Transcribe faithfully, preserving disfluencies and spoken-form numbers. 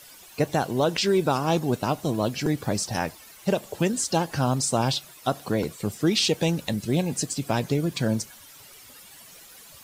Get that luxury vibe without the luxury price tag. Hit up quince.com slash upgrade for free shipping and three sixty-five day returns.